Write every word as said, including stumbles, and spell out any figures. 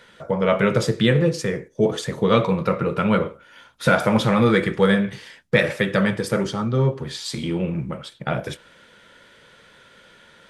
Cuando la pelota se pierde, se, ju- se juega con otra pelota nueva. O sea, estamos hablando de que pueden perfectamente estar usando, pues sí, un... Bueno, sí, ahora te